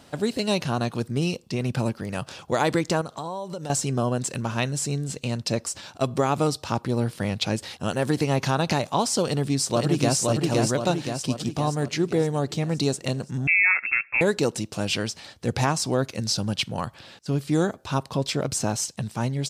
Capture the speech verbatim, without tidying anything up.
Everything Iconic with me, Danny Pellegrino, where I break down all the messy moments and behind-the-scenes antics of Bravo's popular franchise. And on Everything Iconic, I also interview celebrity guests like Kelly Ripa, Keke Palmer, Drew Barrymore, Cameron Diaz, and more. Their guilty pleasures, their past work, and so much more. So if you're pop culture obsessed and find yourself